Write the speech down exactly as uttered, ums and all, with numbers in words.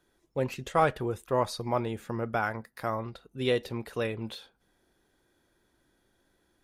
When she tried to withdraw some money from her bank account, the A T M claimed